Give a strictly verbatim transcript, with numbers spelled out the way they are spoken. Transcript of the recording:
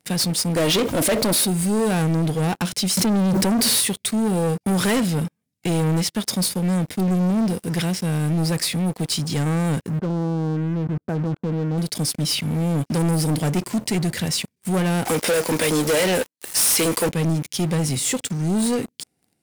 façon de s'engager. En fait, on se veut à un endroit artiviste et militante, surtout euh, on rêve et on espère transformer un peu le monde grâce à nos actions au quotidien, dans nos espaces d'enseignement, de transmission, dans nos endroits d'écoute et de création. Voilà un peu la compagnie d'elle. C'est une compagnie qui est basée sur Toulouse,